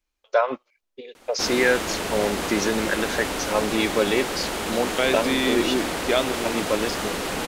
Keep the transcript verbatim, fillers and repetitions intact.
verdammt viel passiert und die sind im Endeffekt, haben die überlebt. Weil die, die anderen Kannibalismus.